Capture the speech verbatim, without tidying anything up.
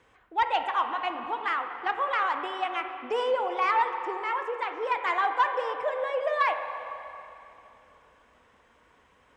ว่าเด็กจะออกมาเป็นเหมือนพวกเราแล้วพวกเราอ่ะดียังไงดีอยู่แล้วถึงแม้ว่าชีวิตจะเหี้ยแต่เราก็ดีขึ้นเรื่อยๆ